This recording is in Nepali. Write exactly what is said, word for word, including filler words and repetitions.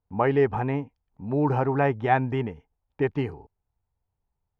मैले भने, मूढहरूलाई ज्ञान दिने, त्यति हो।